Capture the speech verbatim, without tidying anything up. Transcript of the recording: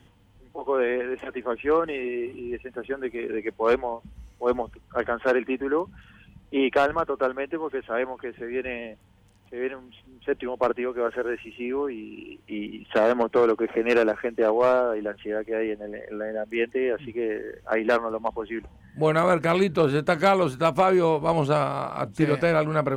un poco de, de satisfacción y, y de sensación de que, de que podemos, podemos alcanzar el título, y calma totalmente porque sabemos que se viene, se viene un, un séptimo partido que va a ser decisivo y, y sabemos todo lo que genera la gente de Aguada y la ansiedad que hay en el, en el ambiente, así que aislarnos lo más posible. Bueno, a ver, Carlitos, está Carlos, está Fabio, vamos a, a tirotear sí. alguna pregunta.